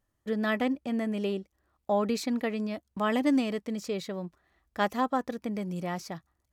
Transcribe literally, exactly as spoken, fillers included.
ഒരു നടൻ എന്ന നിലയിൽ, ഓഡിഷൻ കഴിഞ്ഞ് വളരെ നേരത്തിന് ശേഷവും കഥാപാത്രത്തിൻറെ നിരാശ